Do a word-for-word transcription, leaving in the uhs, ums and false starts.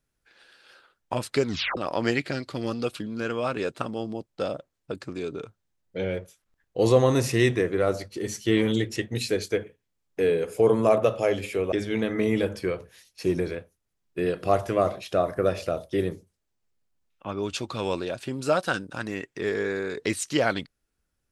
Afganistan, Amerikan Komando filmleri var ya, tam o modda takılıyordu. Evet. O zamanın şeyi de birazcık eskiye yönelik çekmişler işte, e, forumlarda paylaşıyorlar. Birbirine mail atıyor şeyleri. E, parti var işte arkadaşlar gelin. Abi o çok havalı ya. Film zaten hani e, eski yani,